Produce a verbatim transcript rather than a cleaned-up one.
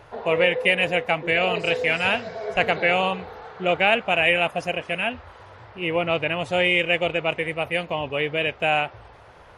por ver quién es el campeón regional, o sea, campeón local para ir a la fase regional. Y bueno, tenemos hoy récord de participación, como podéis ver está